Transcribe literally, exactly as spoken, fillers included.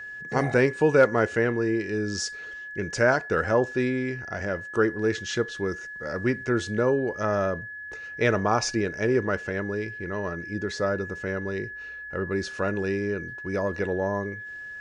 I'm thankful that my family is intact. They're healthy. I have great relationships with, uh, we, there's no uh, animosity in any of my family, you know, on either side of the family. Everybody's friendly and we all get along.